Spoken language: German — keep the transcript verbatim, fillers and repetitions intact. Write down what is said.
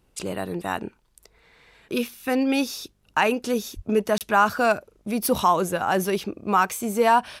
Lehrerin werden. Ich finde mich eigentlich mit der Sprache wie zu Hause. Also ich mag sie sehr.